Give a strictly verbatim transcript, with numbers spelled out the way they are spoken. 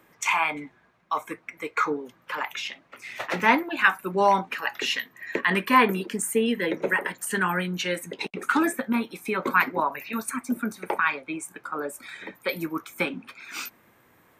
ten of the, the cool collection. And then we have the warm collection. And again, you can see the reds and oranges and pink colours that make you feel quite warm. If you were sat in front of a fire, these are the colours that you would think.